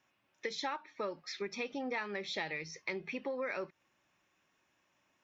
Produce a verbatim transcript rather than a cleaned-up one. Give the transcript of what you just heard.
The shop folks were taking down their shutters, and people were opening